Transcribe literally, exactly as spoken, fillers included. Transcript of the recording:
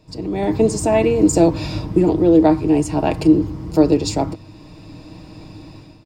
in American society, and so we don't really recognize how that can further disrupt